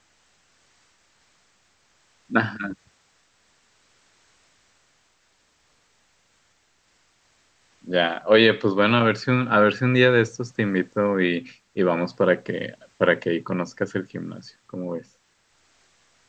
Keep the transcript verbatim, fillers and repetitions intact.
Ajá. Ya, oye, pues bueno, a ver si un, a ver si un día de estos te invito y, y vamos para que, para que ahí conozcas el gimnasio, ¿cómo ves?